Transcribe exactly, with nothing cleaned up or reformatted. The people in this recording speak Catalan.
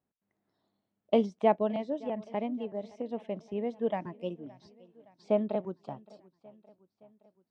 Els japonesos llançaren diverses ofensives durant aquell mes, sent rebutjats.